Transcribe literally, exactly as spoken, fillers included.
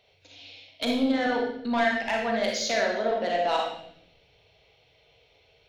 And you know, Mark, I want to share a little bit about